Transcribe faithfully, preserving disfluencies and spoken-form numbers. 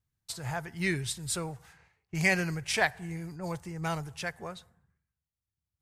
to have it used. And so he handed him a check. You know what the amount of the check was?